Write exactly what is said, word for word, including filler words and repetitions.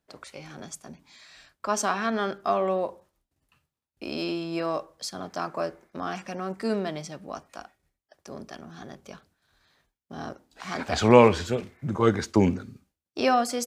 ajatuksia hänestä. Niin kasa, hän on ollut jo, sanotaanko, että mä oon ehkä noin kymmenisen vuotta tuntenut hänet. Ja mä häntä... Ja sulla on ollut siis oikeasti tuntenut? Joo, siis